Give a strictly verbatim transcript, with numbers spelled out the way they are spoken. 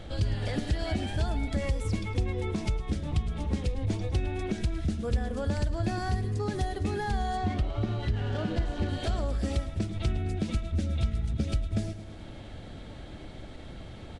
Entre horizontes. Volar, volar, volar, volar, volar. Donde se antoje.